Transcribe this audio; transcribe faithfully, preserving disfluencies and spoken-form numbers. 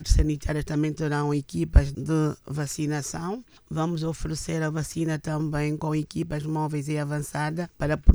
sanitárias também terão equipas de vacinação. Vamos oferecer a vacina também com equipas móveis e avançadas para